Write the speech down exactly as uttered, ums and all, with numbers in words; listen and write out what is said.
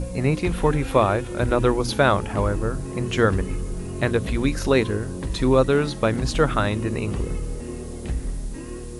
In eighteen forty-five, another was found, however, in Germany, and a few weeks later, two others by Mister Hind in England.